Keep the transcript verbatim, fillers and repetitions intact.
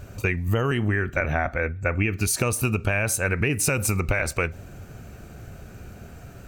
Something very weird that happened that we have discussed in the past, and it made sense in the past, but